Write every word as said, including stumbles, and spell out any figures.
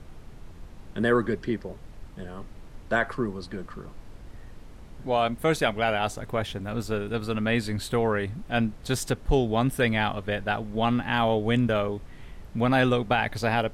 and they were good people. You know, that crew was good crew. Well, I'm, firstly, I'm glad I asked that question. That was a that was an amazing story. And just to pull one thing out of it, that one hour window, when I look back, because I had a